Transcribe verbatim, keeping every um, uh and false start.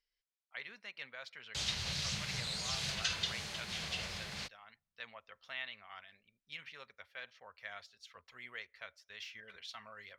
I do think investors are, are going to get a lot less rate cuts said and done than what they're planning on. And even if you look at the Fed forecast, it's for three rate cuts this year. Their summary of